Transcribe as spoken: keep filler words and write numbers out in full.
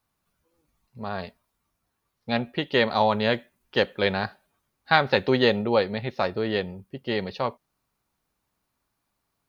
ไม่งั้นพี่เกมเอาอันเนี้ยเก็บเลยนะห้ามใส่ตู้เย็นด้วยไม่ให้ใส่ตู้เย็นพี่เกมชอบ